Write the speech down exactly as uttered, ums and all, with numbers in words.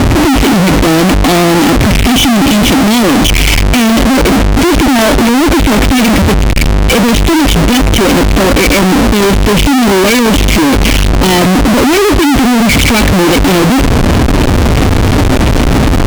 done on a professional ancient knowledge. And first of all, the work is so exciting because there's so much depth to it, so, and there's, there's so many layers to it. Um, but one of the things that really struck me that, you know, this